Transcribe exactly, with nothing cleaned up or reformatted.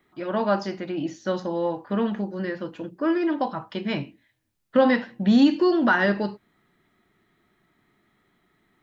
여러 가지들이 있어서 그런 부분에서 좀 끌리는 것 같긴 해. 그러면 미국 말고